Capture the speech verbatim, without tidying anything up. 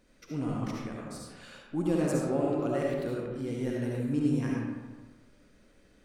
és unalmas ugyanaz. Ugyanez a gond a legtöbb ilyen jellegű minián